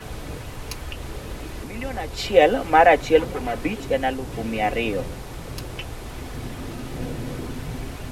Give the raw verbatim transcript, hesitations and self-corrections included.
Milion achiel mar achiel kuom abich en alufu mia ariyo.